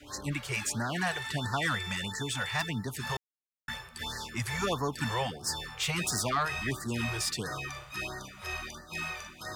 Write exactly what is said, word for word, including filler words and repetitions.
indicates nine out of ten hiring managers are having difficulty. If you have open roles, chances are you're feeling this too.